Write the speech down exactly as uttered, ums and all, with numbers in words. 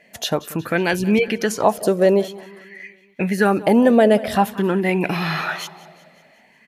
schöpfen können. Also mir geht es oft so, wenn ich irgendwie so am Ende meiner Kraft bin und denke, oh, ich